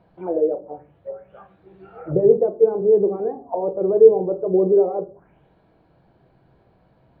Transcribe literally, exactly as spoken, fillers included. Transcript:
आ जाएगी आपको। दिल्ली चौक के नाम से ये दुकान है और सरवरी मोहम्मद का बोर्ड भी लगा है।